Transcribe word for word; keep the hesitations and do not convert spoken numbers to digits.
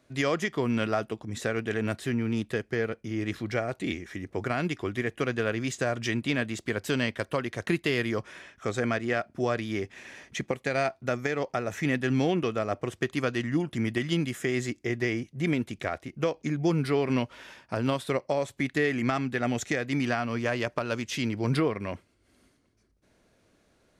di oggi con l'Alto Commissario delle Nazioni Unite per i rifugiati, Filippo Grandi, col direttore della rivista argentina di ispirazione cattolica Criterio, José María Poirier. Ci porterà davvero alla fine del mondo dalla prospettiva degli ultimi, degli indifesi e dei dimenticati. Do il buongiorno al nostro ospite, l'imam della Moschea di Milano, Yahya Pallavicini. Buongiorno.